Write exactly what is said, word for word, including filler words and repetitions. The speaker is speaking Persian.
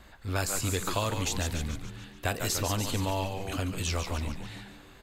و سی به کار میشنویم در اصفهانی که ما میخوایم اجرا کنیم.